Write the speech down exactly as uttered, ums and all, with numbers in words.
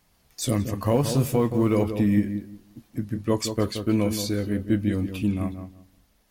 Zu einem Verkaufserfolg wurde auch die Bibi Blocksberg Spin-off-Serie Bibi und Tina.